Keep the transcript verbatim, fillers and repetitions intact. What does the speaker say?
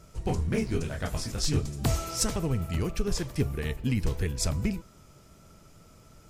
por medio de la capacitación. Sábado veintiocho de septiembre, Lidotel Sambil